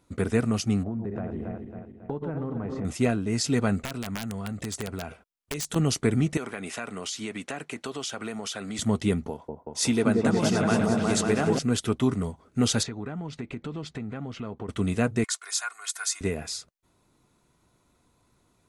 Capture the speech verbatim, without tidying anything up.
perdernos ningún detalle. Otra norma esencial es levantar la mano antes de hablar. Esto nos permite organizarnos y evitar que todos hablemos al mismo tiempo. Si levantamos la mano y esperamos nuestro turno, nos aseguramos de que todos tengamos la oportunidad de expresar nuestras ideas.